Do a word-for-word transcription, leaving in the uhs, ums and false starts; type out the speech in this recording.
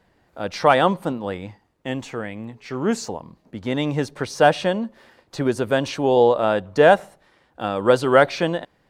uh, triumphantly entering Jerusalem, beginning his procession to his eventual uh, death, uh, resurrection,